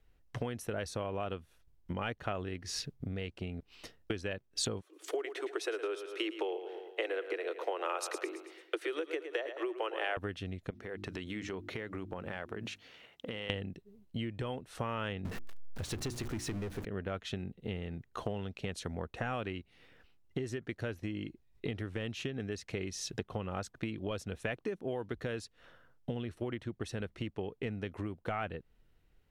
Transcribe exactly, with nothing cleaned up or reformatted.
points that I saw a lot of my colleagues making was that so forty-two percent of those people ended up getting a colonoscopy. If you look at that group on average and you compare it to the usual care group on average, and you don't find a statistically significant reduction in colon cancer mortality, is it because the intervention, in this case, the colonoscopy, wasn't effective, or because only forty-two percent of people in the group got it?